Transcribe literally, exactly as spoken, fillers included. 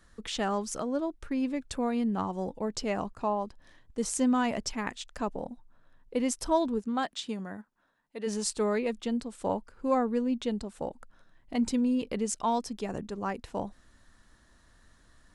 bookshelves a little pre-Victorian novel or tale called The Semi-Attached Couple. It is told with much humor. It is a story of gentlefolk who are really gentlefolk, and to me it is altogether delightful.